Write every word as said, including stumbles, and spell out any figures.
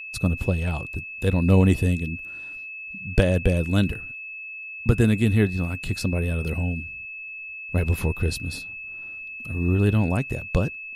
it's going to play out, that they don't know anything and bad, bad lender. But then again here, you know, I kick somebody out of their home right before Christmas. I really don't like that, but